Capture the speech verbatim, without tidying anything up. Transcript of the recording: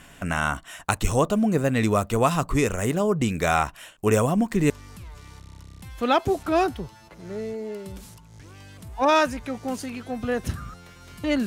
na akihota mũng'ethanĩri wake wa hakuhĩ Raila Odinga ũrĩa wamũkĩrire. Fui lá pro canto, quase que eu consegui completar. Ele